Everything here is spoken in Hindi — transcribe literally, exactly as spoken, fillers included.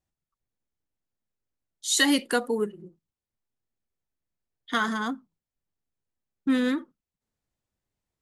शाहिद कपूर। हाँ हाँ। हम्म।